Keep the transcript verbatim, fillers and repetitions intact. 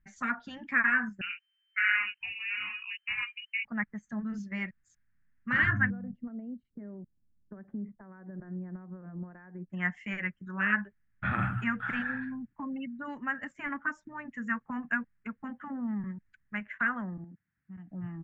Só que em casa, na questão dos verdes. Mas agora, ultimamente, que eu estou aqui instalada na minha nova morada e tem a feira aqui do lado, eu tenho comido, mas assim, eu não faço muitas, eu, com, eu, eu compro um, como é que fala? Um, um,